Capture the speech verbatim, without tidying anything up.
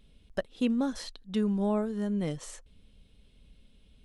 But he must do more than this.